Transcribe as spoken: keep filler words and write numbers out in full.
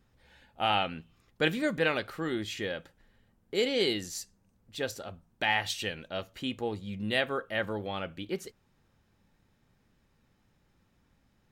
Um, but if you've ever been on a cruise ship, it is just a bastion of people you never, ever want to be. It's